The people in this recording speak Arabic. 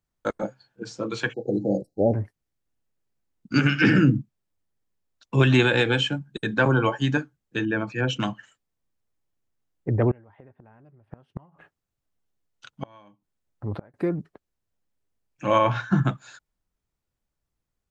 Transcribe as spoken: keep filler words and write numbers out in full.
السؤال ده شكله كان صعب. قول لي بقى يا باشا، الدولة الوحيدة اللي ما فيهاش نهر. الدولة الوحيدة في العالم ما فيهاش نهر. اه. أنت متأكد؟ اه.